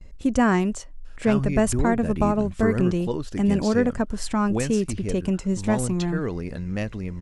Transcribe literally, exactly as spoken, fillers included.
He dined, drank the best part of a bottle of Burgundy, and then ordered a cup of strong tea to be taken to his dressing room.